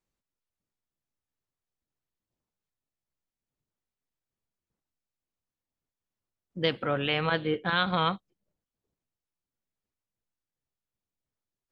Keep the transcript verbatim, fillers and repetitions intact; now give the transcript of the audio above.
De problemas de, ajá,